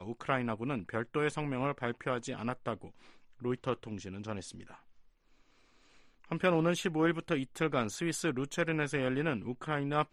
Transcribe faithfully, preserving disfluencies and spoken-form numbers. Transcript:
우크라이나군은 별도의 성명을 발표하지 않았다고 로이터 통신은 전했습니다. 한편 오는 십오일부터 이틀간 스위스 루체른에서 열리는 우크라이나